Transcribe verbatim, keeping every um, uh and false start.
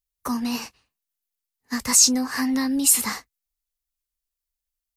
ごめん。私の判断ミスだ。